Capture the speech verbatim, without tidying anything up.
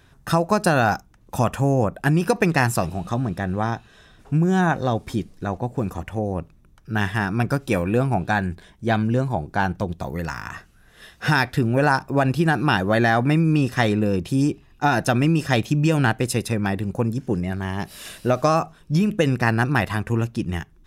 เขาก็จะขอโทษอันนี้ก็เป็นการสอนของเขาเหมือนกันว่าเมื่อเราผิดเราก็ควรขอโทษนะฮะมันก็เกี่ยวเรื่องของการย้ำเรื่องของการตรงต่อเวลาหากถึงเวลาวันที่นัดหมายไว้แล้วไม่มีใครเลยที่เอ่อจะไม่มีใครที่เบี้ยวนัดไปเฉยๆหมายถึงคนญี่ปุ่นเนี่ยนะแล้วก็ยิ่งเป็นการนัดหมายทางธุรกิจเนี่ย